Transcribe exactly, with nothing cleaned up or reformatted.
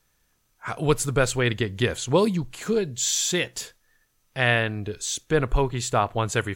how, what's the best way to get gifts? Well, you could sit and spin a Pokestop once every